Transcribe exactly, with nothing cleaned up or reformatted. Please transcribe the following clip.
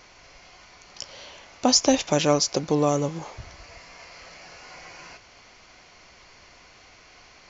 поставь пожалуйста буланову